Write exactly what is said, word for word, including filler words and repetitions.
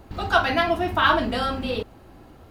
ก็กลับไปนั่งรถไฟฟ้าเหมือนเดิมดิ